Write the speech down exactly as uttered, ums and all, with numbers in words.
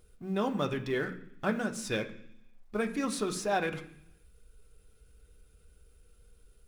No, Mother dear, I'm not sick, but I feel so sad at